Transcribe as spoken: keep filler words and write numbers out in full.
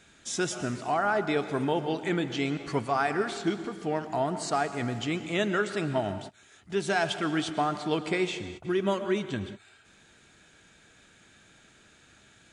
Systems are ideal for mobile imaging providers who perform on-site imaging in nursing homes, disaster response locations, remote regions,